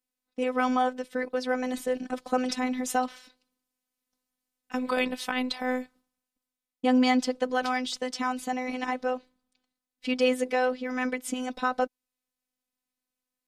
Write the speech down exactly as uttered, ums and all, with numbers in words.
The aroma of the fruit was reminiscent of Clementine herself. I'm going to find her. Young man took the blood orange to the town center in Ibo. A few days ago, he remembered seeing a pop-up